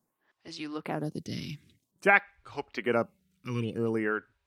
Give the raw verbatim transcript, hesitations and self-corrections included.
as you look out at the day. Jack hoped to get up a little earlier